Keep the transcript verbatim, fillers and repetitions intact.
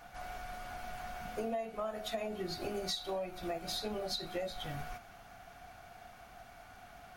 He made minor changes in his story to make a similar suggestion.